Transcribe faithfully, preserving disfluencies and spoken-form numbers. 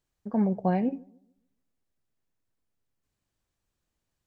¿Como cuál?